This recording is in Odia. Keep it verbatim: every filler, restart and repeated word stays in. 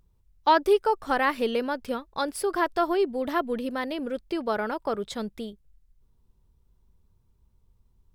ଅଧିକ ଖରା ହେଲେ ମଧ୍ୟ ଅଂଶୁଘାତ ହୋଇ ବୁଢ଼ାବୁଢ଼ୀମାନେ ମୃତ୍ୟୁବରଣ କରୁଛନ୍ତି ।